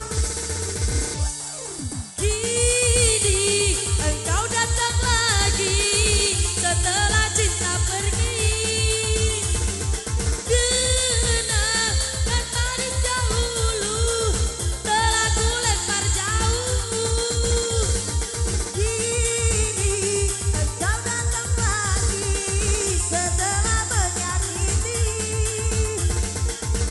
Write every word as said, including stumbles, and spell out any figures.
Kini engkau datang lagi setelah cinta pergi. Kenangan manis dahulu telah ku lempar jauh. Kini engkau datang lagi setelah menyakiti.